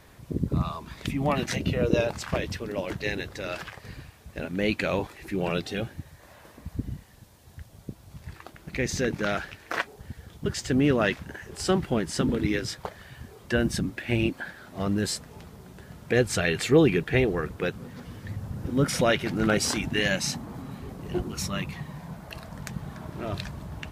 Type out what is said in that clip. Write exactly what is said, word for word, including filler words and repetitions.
Um, if you wanted to take care of that, it's probably a two hundred dollar den at, uh, at a Mako, if you wanted to. Like I said, uh, looks to me like at some point somebody has done some paint on this bedside. It's really good paint work, but it looks like, and then I see this, and it looks like, oh,